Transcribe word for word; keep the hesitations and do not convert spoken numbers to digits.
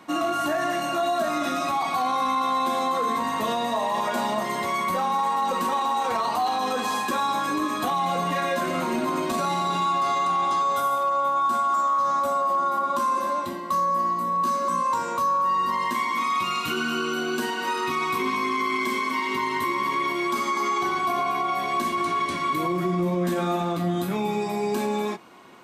夜の闇の